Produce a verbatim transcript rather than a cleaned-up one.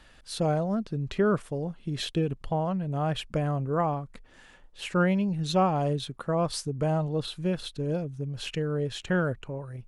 Silent and tearful, he stood upon an ice-bound rock, straining his eyes across the boundless vista of the mysterious territory.